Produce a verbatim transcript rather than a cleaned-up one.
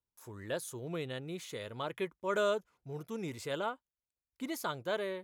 फुडल्या स म्हयन्यांनी शॅर मार्केट पडत म्हूण तूं निर्शेला? कितें सांगता रे?